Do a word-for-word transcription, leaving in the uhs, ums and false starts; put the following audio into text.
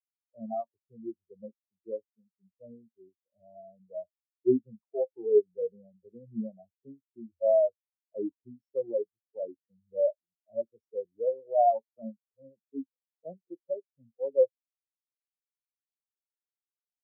and opportunity to make suggestions and changes, and uh, we've incorporated that in. But in the end, I think we have a piece of legislation that, as I said, will allow transparency and protection for the